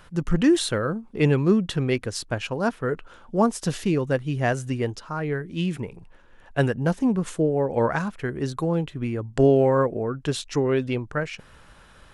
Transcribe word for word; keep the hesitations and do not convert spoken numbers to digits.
The producer, in a mood to make a special effort, wants to feel that he has the entire evening, and that nothing before or after is going to be a bore or destroy the impression.